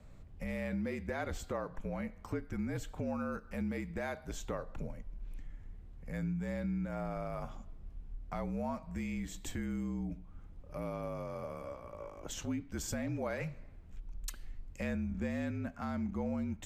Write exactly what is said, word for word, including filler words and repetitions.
and made that a start point, clicked in this corner and made that the start point. And then uh, I want these to uh, sweep the same way. And then I'm going